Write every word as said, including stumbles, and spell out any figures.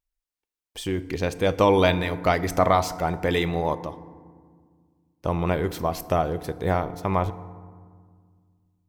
psyykkisesti ja tolleen niin kuin kaikista raskain pelimuoto. Tommonen yksi vastaan yksi, että ihan sama